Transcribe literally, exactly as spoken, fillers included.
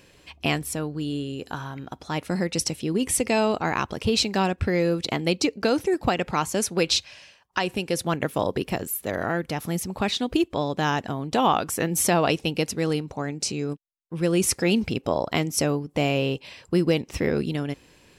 And so we um, applied for her just a few weeks ago. Our application got approved, and they do go through quite a process, which I think is wonderful because there are definitely some questionable people that own dogs. And so I think it's really important to really screen people. And so they, we went through, you know, an